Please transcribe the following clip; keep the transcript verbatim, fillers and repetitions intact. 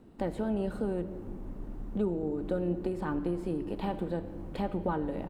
แต่ช่วงนี้คืออยู่จนตีสามตีสี่แทบทุกจะแทบทุกวันเลย